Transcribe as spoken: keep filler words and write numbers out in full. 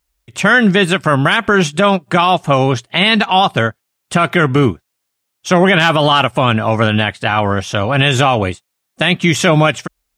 return visit from Rappers Don't Golf host and author Tucker Booth. So we're going to have a lot of fun over the next hour or so. And as always, thank you so much for